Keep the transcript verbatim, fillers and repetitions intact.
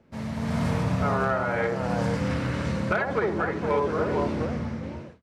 All right. It's actually pretty close range.